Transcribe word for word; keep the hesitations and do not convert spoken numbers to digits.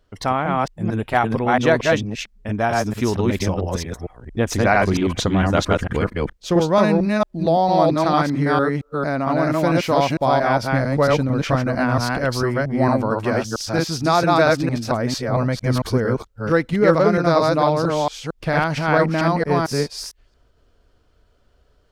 of time and then a capital injection, and that's the fuel that makes all things. That's exactly what some of that. So we're running long on time here, and I want to finish off by asking a question that we're trying to ask every one of our guests. This is not investing advice. I want to make this clear. Drake, you have one hundred thousand dollars cash right now. It's